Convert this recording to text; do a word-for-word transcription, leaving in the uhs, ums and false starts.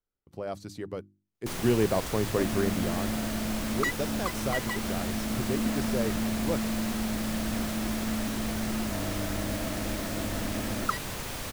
the playoffs this year, but it's really about twenty twenty-three and beyond. What, doesn't that side with the Giants? Because they can just say, look,